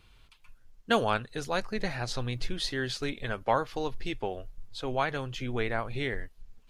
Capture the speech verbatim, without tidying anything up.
No one is likely to hassle me too seriously in a bar full of people, so why don't you wait out here?